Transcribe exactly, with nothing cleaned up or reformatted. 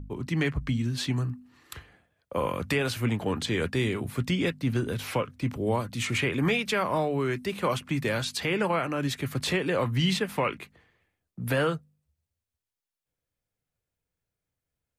de er med på beatet, Simon. Og det er der selvfølgelig en grund til, og det er jo fordi, at de ved, at folk de bruger de sociale medier, og øh, det kan også blive deres talerør, når de skal fortælle og vise folk, hvad